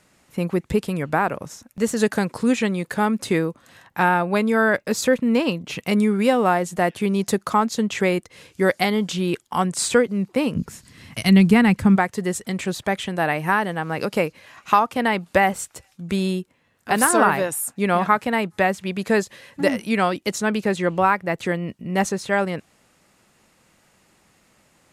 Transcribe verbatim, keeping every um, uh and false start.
I think with picking your battles. This is a conclusion you come to uh, when you're a certain age and you realize that you need to concentrate your energy on certain things. And again, I come back to this introspection that I had and I'm like, okay, how can I best be an ally? Service. You know, yeah. How can I best be? Because, the, mm. you know, it's not because you're Black that you're necessarily an